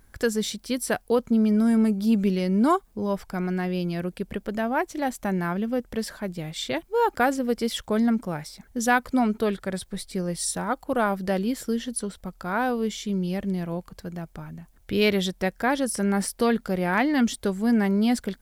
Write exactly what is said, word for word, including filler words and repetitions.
как-то защититься от неминуемой гибели, но ловкое мановение руки преподавателя останавливает происходящее. Вы оказываетесь в школьном классе. За окном только распустилась сакура, а вдали слышится успокаивающий мерный рокот водопада. Пережитое кажется настолько реальным, что вы на несколько